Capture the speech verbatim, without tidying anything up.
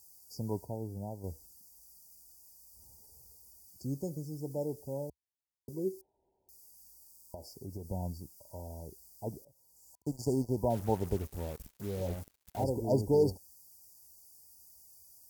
single colors than ever. Do you think this is a better pair? Yes, A J Brown's. Uh, I think A J Brown's more of a bigger threat. Yeah, as, as good as